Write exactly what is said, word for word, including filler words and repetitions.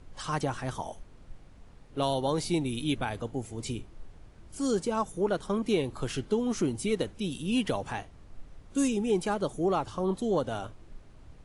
他家还好。老王心里一百个不服气，自家胡辣汤店可是东顺街的第一招牌，对面家的胡辣汤做的